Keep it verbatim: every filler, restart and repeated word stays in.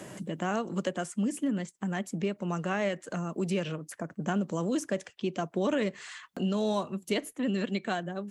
тебя, да, вот эта осмысленность, она тебе помогает э, удерживаться как-то, да, на плаву, искать какие-то опоры, но в детстве наверняка, да,